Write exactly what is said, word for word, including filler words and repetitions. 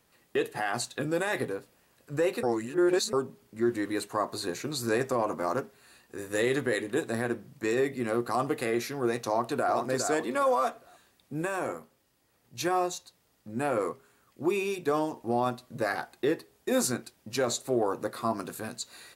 It passed in the negative. They could your, your dubious propositions. They thought about it. They debated it. They had a big, you know, convocation where they talked it out. Talked and they said, out. you know what? No. Just no. We don't want that. It isn't just for the common defense.